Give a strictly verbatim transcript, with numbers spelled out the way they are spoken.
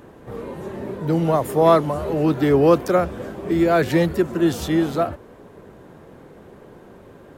de uma forma ou de outra, e a gente precisa